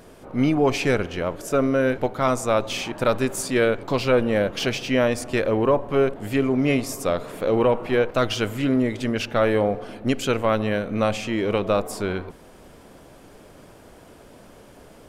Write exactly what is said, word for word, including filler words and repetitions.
miłosierdzia. Chcemy pokazać tradycje, korzenie chrześcijańskie Europy w wielu miejscach w Europie, także w Wilnie, gdzie mieszkają nieprzerwanie nasi rodacy.